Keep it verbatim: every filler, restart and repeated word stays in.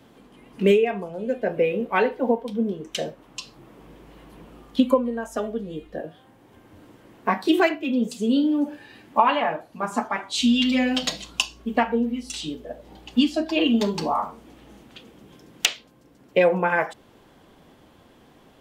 Meia manga também. Olha que roupa bonita. Que combinação bonita. Aqui vai tênisinho. Olha, uma sapatilha. E tá bem vestida. Isso aqui é lindo, ó. É uma